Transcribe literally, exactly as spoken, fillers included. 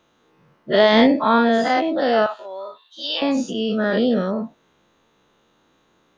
Then, on a secondary level, T N T Marino